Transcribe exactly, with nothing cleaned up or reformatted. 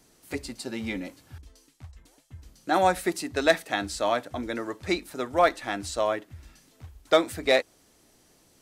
fitted to the unit. Now I've fitted the left hand side, I'm going to repeat for the right hand side. Don't forget,